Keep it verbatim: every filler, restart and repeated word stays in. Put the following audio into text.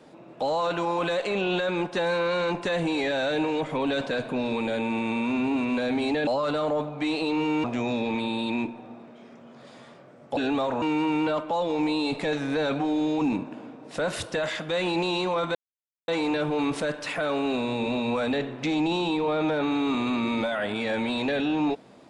قالوا لئن لم تنته يا نوح لتكونن من قال رب إن رجومين المرن قومي كذبون فافتح بيني وبينهم فتحا ونجني ومن معي من الم